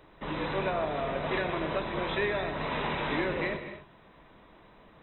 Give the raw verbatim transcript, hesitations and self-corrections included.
Intentó la tira de manotazo y no llega, y veo que